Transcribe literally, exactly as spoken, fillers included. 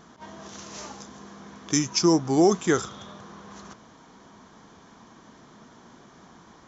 ты че блогер